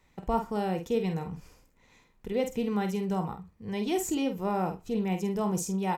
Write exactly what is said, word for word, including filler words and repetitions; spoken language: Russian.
пахло Кевином. Привет фильму «Один дома». Но если в фильме «Один дома» семья